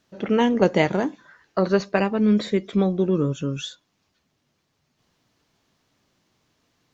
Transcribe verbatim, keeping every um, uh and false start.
tornar a Anglaterra, els esperaven uns fets molt dolorosos.